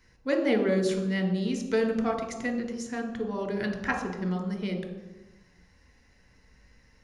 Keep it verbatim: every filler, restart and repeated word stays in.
When they rose from their knees, Bonaparte extended his hand to Waldo and patted him on the head.